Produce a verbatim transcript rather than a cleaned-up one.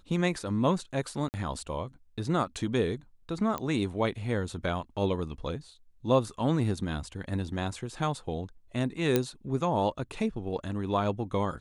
He makes a most excellent house dog, is not too big, does not leave white hairs about all over the place, loves only his master and his master's household, and is, withal, a capable and reliable guard.